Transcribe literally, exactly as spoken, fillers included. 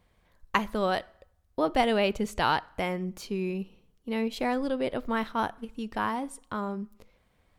I thought, what better way to start than to, you know, share a little bit of my heart with you guys. Um,